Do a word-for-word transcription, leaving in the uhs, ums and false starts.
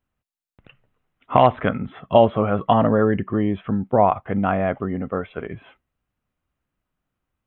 Hoskins also has honorary degrees from Brock and Niagara Universities.